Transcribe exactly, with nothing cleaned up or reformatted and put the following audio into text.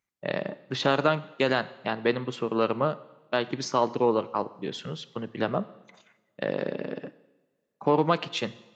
Eee, dışarıdan gelen, yani benim bu sorularımı belki bir saldırı olarak algılıyorsunuz, bunu bilemem. Eee, korumak için